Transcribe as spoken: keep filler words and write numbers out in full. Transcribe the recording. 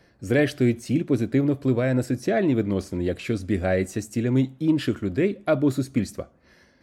Зрештою, ціль позитивно впливає на соціальні відносини, якщо збігається з цілями інших людей або суспільства.